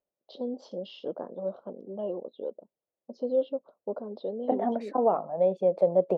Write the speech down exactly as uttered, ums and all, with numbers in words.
真情实感就会很累，我觉得。而且就是我感觉那但他们一部上网的那些真的顶